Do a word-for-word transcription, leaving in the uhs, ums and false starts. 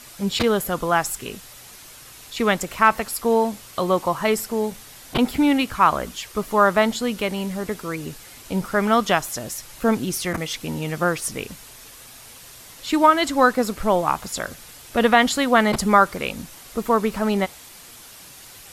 and Sheila Sobolewski. She went to Catholic school, a local high school, and community college before eventually getting her degree in criminal justice from Eastern Michigan University. She wanted to work as a parole officer, but eventually went into marketing before becoming a